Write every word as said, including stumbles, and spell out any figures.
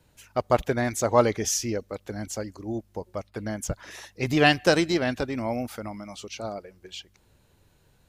appartenenza quale che sia, appartenenza al gruppo, appartenenza, e diventa, ridiventa di nuovo un fenomeno sociale invece che